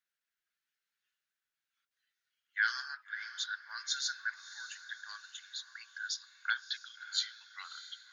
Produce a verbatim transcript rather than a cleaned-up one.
Yamaha claims advances in metal forging technologies make this a practical consumer product.